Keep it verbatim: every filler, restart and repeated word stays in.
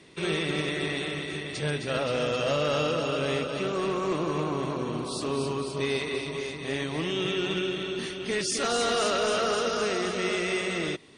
जगाए क्यों सोते हैं उनके साथ में।